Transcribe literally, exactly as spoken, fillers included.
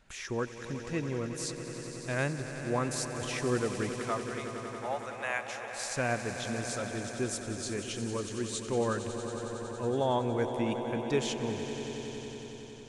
short continuance, and once assured of recovery, all the natural savageness of his disposition was restored, along with the additional